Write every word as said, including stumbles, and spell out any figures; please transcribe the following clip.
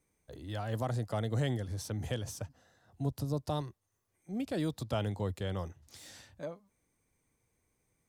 ja ei varsinkaan niin kuin hengellisessä mielessä. Mutta tota, mikä juttu tämä nyt oikein on?